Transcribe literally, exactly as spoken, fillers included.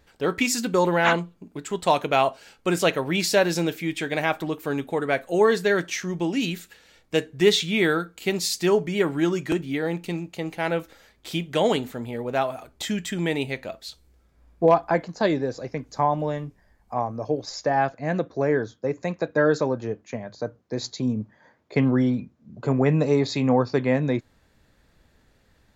There are pieces to build around, which we'll talk about, but it's like a reset is in the future, going to have to look for a new quarterback. Or is there a true belief that this year can still be a really good year and can can kind of keep going from here without too, too many hiccups? Well, I can tell you this. I think Tomlin, um, the whole staff, and the players, they think that there is a legit chance that this team can re can win the A F C North again. They